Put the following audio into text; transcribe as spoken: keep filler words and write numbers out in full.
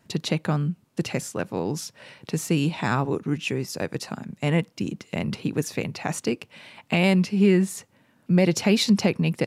to check on the test levels to see how it would reduce over time. And it did. And he was fantastic. And his meditation technique that